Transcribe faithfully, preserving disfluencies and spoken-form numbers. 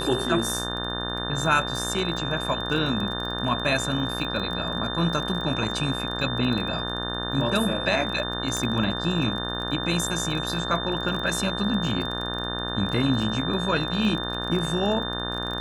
Então, exato, se ele tiver faltando, uma peça não fica legal. Mas quando tá tudo completinho, fica bem legal. Então pega esse bonequinho e pensa assim, eu preciso ficar colocando pecinha todo dia. Entende? Tipo, eu vou ali e vou